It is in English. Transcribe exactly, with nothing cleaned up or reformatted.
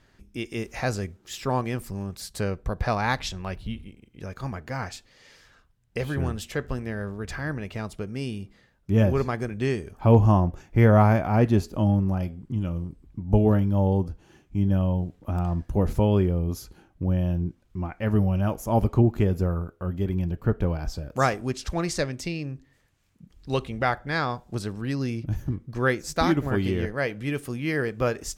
it, it has a strong influence to propel action. Like you, you're like, oh my gosh, everyone's sure. tripling their retirement accounts, but me. Yes. What am I going to do? Ho hum. Here, I, I just own like, you know, boring old, you know, um, portfolios when my everyone else, all the cool kids are, are getting into crypto assets. Right. Which twenty seventeen, looking back now, was a really great stock market year. year. Right. Beautiful year. But it's,